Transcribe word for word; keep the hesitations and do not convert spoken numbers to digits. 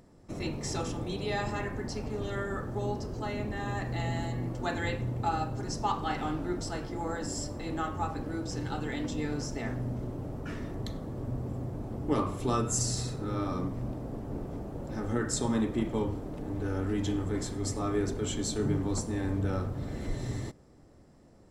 I think social media had a particular role to play in that, and whether it uh, put a spotlight on groups like yours, nonprofit groups, and other N G Os there. Well, floods uh, have hurt so many people in the region of ex-Yugoslavia, especially Serbia and Bosnia, and uh,